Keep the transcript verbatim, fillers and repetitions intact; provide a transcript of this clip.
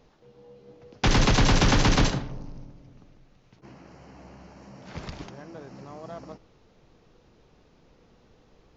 इतना हो रहा है बस